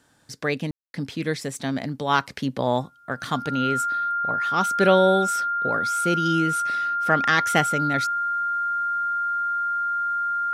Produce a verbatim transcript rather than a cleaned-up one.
break into a computer system and block people or companies or hospitals or cities from accessing their